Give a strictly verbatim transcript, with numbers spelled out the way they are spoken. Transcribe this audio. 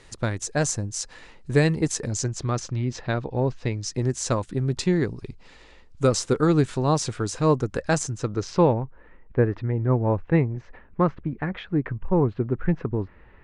by its essence, then its essence must needs have all things in itself immaterially. Thus the early philosophers held that the essence of the soul, that it may know all things, must be actually composed of the principles